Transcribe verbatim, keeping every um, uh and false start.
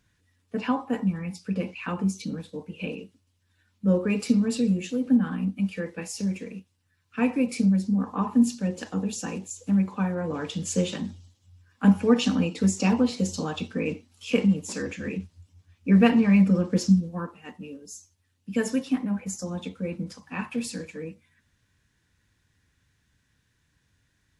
that help veterinarians predict how these tumors will behave. Low-grade tumors are usually benign and cured by surgery. High-grade tumors more often spread to other sites and require a large incision. Unfortunately, to establish histologic grade, kit needs surgery. Your veterinarian delivers more bad news. Because we can't know histologic grade until after surgery,